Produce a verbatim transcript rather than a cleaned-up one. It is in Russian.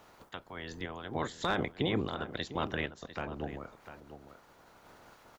такое сделали. Может, сами к ним надо присмотреться, так думаю.